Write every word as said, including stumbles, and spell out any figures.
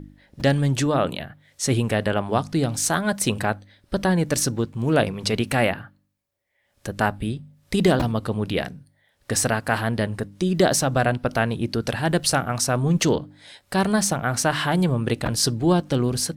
dan menjualnya, sehingga dalam waktu yang sangat singkat, petani tersebut mulai menjadi kaya. Tetapi, tidak lama kemudian, keserakahan dan ketidaksabaran petani itu terhadap sang angsa muncul, karena sang angsa hanya memberikan sebuah telur